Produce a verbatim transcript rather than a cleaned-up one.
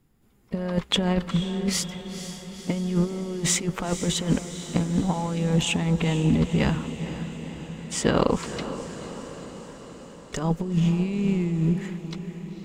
Uh, try boost, and you will receive five percent in all your strength and yeah. So W.